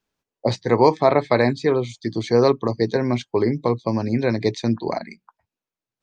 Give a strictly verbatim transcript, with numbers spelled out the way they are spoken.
Estrabó fa referència a la substitució dels profetes masculins pels femenins en aquest santuari.